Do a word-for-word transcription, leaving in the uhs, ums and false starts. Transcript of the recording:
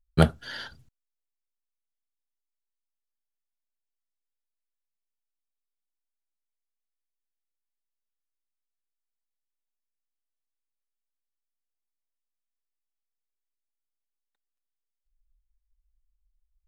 mi?